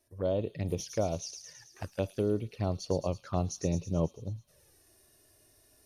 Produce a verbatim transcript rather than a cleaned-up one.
read and discussed at the Third Council of Constantinople.